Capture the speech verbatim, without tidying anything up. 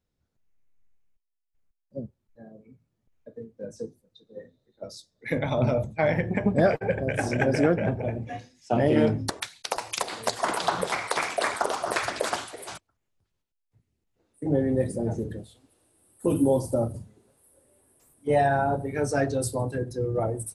And I think that's it for today because we're out of time. Yeah, that's, that's good. Okay. Thank you. Maybe next time I think put more stuff. Yeah, because I just wanted to write